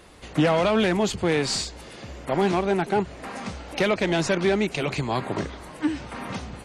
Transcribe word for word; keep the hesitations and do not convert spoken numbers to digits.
Y ahora hablemos, pues, vamos en orden acá. ¿Qué es lo que me han servido a mí? ¿Qué es lo que me voy a comer?